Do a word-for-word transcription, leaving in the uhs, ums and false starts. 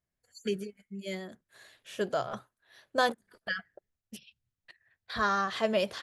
理见面。是的，那他还没谈。